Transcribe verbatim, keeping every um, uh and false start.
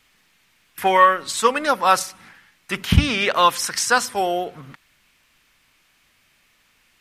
For so many of us, the key of successful